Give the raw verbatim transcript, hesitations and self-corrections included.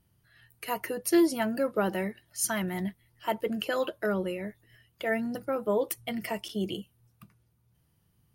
Kakutsa's younger brother, Simon, had been killed earlier, during the revolt in Kakheti.